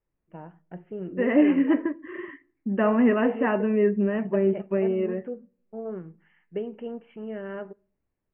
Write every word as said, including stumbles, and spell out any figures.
tá? Assim, meu Deus. Dá uma relaxada mesmo, né? Banho de É, é banheira. muito bom. Bem quentinha a água.